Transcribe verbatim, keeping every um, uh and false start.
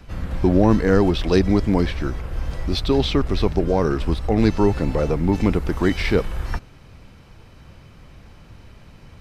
The warm air was laden with moisture. The still surface of the waters was only broken by the movement of the great ship.